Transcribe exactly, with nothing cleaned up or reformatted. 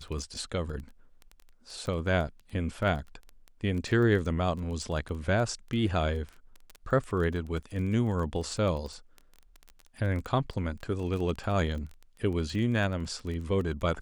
was discovered, so that, in fact, the interior of the mountain was like a vast beehive perforated with innumerable cells, and in compliment to the little Italian, it was unanimously voted by the